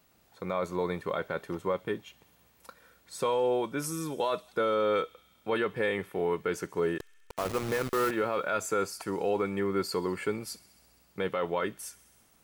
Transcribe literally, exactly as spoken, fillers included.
So now it's loading to iPad two's webpage. So this is what the what you're paying for basically. As a member, you have access to all the newest solutions made by Whites.